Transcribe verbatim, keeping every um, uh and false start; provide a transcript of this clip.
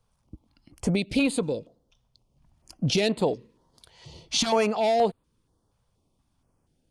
to be peaceable, gentle, showing all